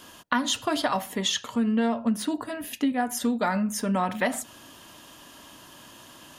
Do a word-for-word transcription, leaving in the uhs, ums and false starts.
Ansprüche auf Fischgründe und zukünftiger Zugang zur Nordwest